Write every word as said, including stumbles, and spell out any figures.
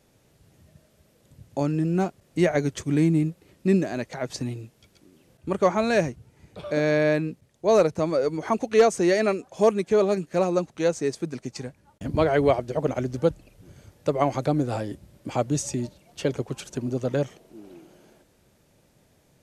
oo ninna iyo caga juglaynin ninna ana ka cabsanayn marka waxaan leeyahay een wadarta waxaan ku qiyaasayaa inaan horni kebel halkan kala hadlan ku qiyaasaya isbedelka jira magacaygu waa Cabdi Xukun Cali Dubad dabcan waxa kamid ahay maxaabiistii jeelka ku jirtay muddada dheer